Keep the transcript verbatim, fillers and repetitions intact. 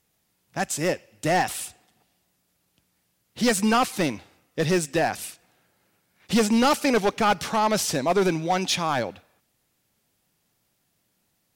That's it, death. He has nothing at his death. He has nothing of what God promised him other than one child.